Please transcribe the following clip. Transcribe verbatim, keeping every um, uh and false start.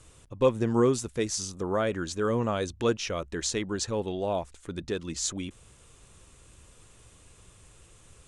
Above them rose the faces of the riders, their own eyes bloodshot, their sabers held aloft for the deadly sweep.